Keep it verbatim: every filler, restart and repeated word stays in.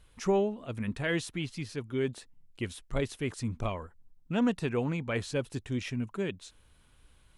Control of an entire species of goods gives price-fixing power, limited only by substitution of goods.